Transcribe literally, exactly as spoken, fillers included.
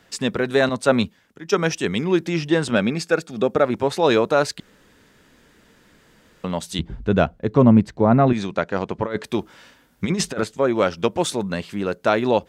Sne pred Vianocami. Pričom ešte minulý týždeň sme ministerstvu dopravy poslali otázky teda ekonomickú analýzu takéhoto projektu. Ministerstvo ju až do poslednej chvíle tajilo.